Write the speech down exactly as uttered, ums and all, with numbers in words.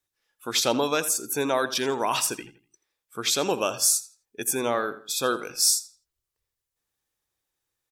For some of us, it's in our generosity. For some of us, it's in our service.